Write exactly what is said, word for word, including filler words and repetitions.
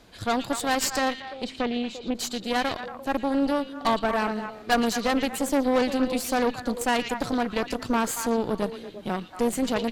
Die Krankenschwester ist vielleicht mit Studieren verbunden, aber ähm, wenn man sich dann ein bisschen so holt und uns so schaut und sagt, doch mal Blutdruck messen oder ja, das entscheidet